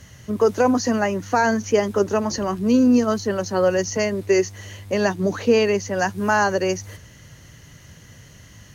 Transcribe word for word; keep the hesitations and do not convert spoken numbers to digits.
Encontramos en la infancia, encontramos en los niños, en los adolescentes, en las mujeres, en las madres.